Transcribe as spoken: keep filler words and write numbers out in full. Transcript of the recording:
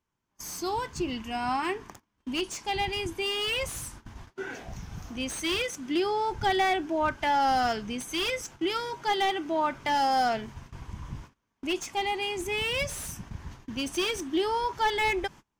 So children, which color is this? This is blue color bottle. This is blue color bottle. Which color is this? This is blue colored